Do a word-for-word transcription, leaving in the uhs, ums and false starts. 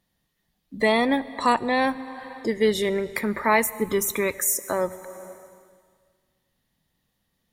Then Patna Division comprised the districts of